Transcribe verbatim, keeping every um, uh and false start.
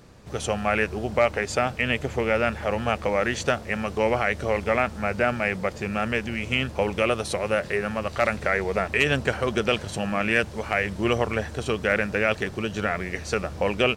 Soomaaliyeed ugu baaqaysa inay ka fogaadaan xarumaha qawaariijta ama goobaha ay ka howlgalaan maadaama ay bartilmaameed u yihiin howlgallada socda ciidamada qaranka ay wadaan ciidanka xoogga dalka Soomaaliyeed waxa ay guulo hor leh ka soo gaareen dagaalka ay kula jiraan argagixisada howlgal